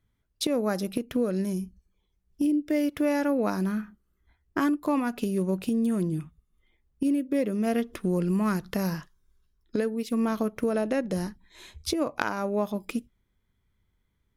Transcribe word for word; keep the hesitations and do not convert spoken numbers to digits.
ci owaco ki twol ni, in pe itwero wana, an koma kiyubo ki nyonyo, in ibedo mere twol mo ata. Lewic omako twol adada ci oa woko ki